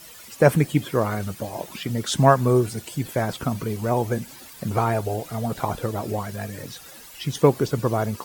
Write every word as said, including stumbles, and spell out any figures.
Stephanie keeps her eye on the ball. She makes smart moves that keep Fast Company relevant and viable, and I want to talk to her about why that is. She's focused on providing